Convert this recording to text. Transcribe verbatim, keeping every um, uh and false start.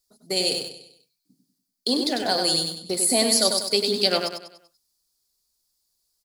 the internally the sense of taking care of